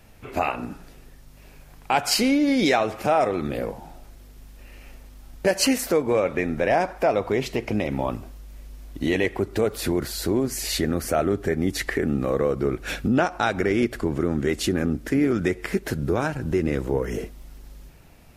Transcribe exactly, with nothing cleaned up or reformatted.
Pan, aici e altarul meu. Pe acest ogor din dreapta locuiește Cnemon. El e cu toți ursus și nu salută nici când norodul. N-a agrăit cu vreun vecin întâiul decât doar de nevoie.